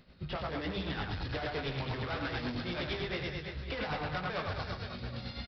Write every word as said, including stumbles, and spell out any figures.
femenina, ya que mismo Yolanda y Lucía Guedes quedaron campeonas.